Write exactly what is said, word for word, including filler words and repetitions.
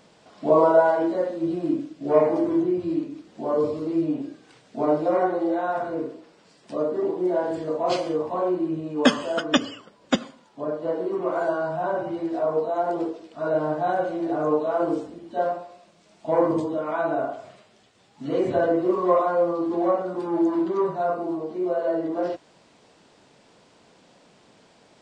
وملائكته وكتبه ورسله واليوم الآخر وتؤمن بالقدر خيره وشره. والدليل على هذه الأركان على هذه الأركان الستة قوله تعالى: ليس البر أن تولوا وجوهكم قبل المشرق